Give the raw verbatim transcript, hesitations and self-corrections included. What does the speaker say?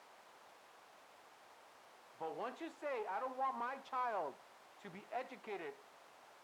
But once you say, I don't want my child to be educated